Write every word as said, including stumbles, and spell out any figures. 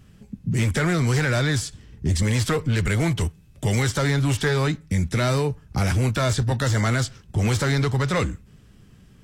En términos muy generales, exministro, le pregunto, ¿cómo está viendo usted hoy, entrado a la Junta hace pocas semanas, cómo está viendo Ecopetrol?